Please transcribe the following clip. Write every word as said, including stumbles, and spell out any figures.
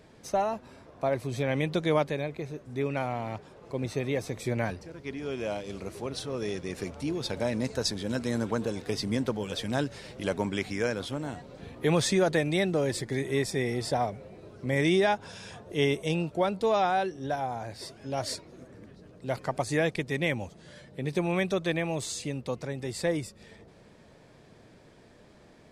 Para el funcionamiento que va a tener, que es de una comisaría seccional. ¿Se ha requerido la, el refuerzo de, de efectivos acá en esta seccional, teniendo en cuenta el crecimiento poblacional y la complejidad de la zona? Hemos ido atendiendo ese, ese, esa medida eh, en cuanto a las, las, las capacidades que tenemos. En este momento tenemos ciento treinta y seis